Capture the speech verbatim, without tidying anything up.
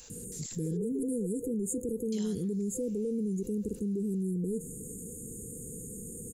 Bambang menilai kondisi perekonomian ya. Indonesia belum menunjukkan pertumbuhan yang baik.